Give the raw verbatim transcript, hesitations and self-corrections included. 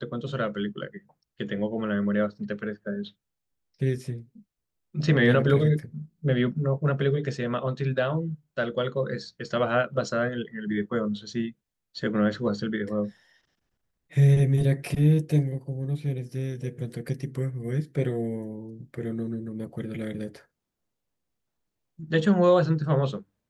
te cuento sobre la película, que, que tengo como la memoria bastante fresca de eso. Sí, sí, Sí, me vi una película, totalmente. me vi una, una película que se llama Until Dawn, tal cual co- es, está baja- basada en el, en el videojuego. No sé si, si alguna vez jugaste el videojuego. Eh, mira que tengo como nociones de, de pronto qué tipo de juego es, pero, pero no, no, no me acuerdo la verdad. De hecho, es un juego bastante famoso.